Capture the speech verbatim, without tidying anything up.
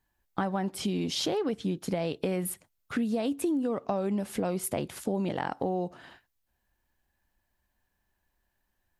I want to share with you today is creating your own flow state formula, or